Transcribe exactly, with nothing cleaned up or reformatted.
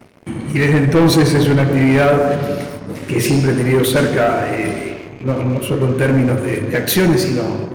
Y desde entonces es una actividad que siempre he tenido cerca, eh, no, no solo en términos de, de acciones, sino